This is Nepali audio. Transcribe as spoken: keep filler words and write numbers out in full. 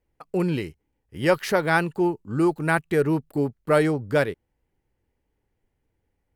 उनले यक्षगानको लोकनाट्य रूपको प्रयोग गरे।